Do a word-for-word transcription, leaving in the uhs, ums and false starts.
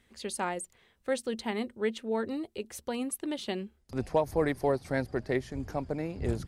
exercise. First Lieutenant Rich Wharton explains the mission. The twelve forty-fourth Transportation Company is